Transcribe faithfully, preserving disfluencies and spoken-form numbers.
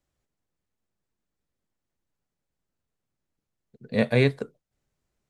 Eh, ahí está.